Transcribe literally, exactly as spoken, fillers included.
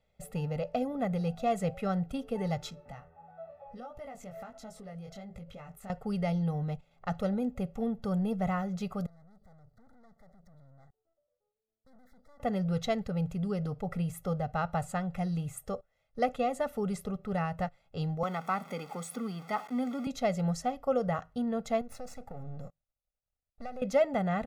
Trastevere è una delle chiese più antiche della città. L'opera si affaccia sulla adiacente piazza a cui dà il nome, attualmente punto nevralgico della vita notturna capitolina. Edificata nel duecentoventidue dopo Cristo da Papa San Callisto, la chiesa fu ristrutturata e in buona parte ricostruita nel dodicesimo secolo da Innocenzo secondo. La leggenda narra